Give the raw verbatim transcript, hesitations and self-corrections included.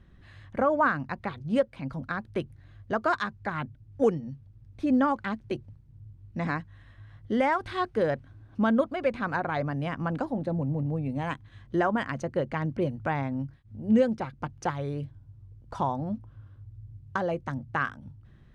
ระหว่างอากาศเยือกแข็งของอาร์กติกแล้วก็อากาศอุ่นที่นอกอาร์กติกนะคะแล้วถ้าเกิดมนุษย์ไม่ไปทำอะไรมันเนี่ยมันก็คงจะหมุนหมุนมูอยู่งั้นแหละแล้วมันอาจจะเกิดการเปลี่ยนแปลงเนื่องจากปัจจัยของอะไรต่าง